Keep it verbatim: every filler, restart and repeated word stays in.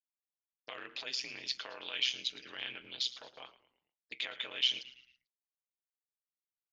By replacing these correlations with randomness proper, the calculations